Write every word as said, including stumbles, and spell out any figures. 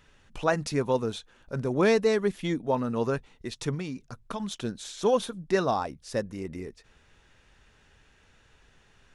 plenty of others, and the way they refute one another is to me a constant source of delight," said the Idiot.